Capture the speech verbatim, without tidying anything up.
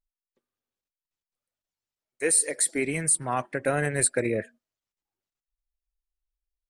This experience marked a turn in his career.